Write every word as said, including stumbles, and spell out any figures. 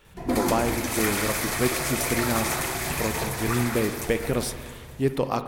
Bajvik z roku dvetisíctrinásť proti Green Bay Packers. Je to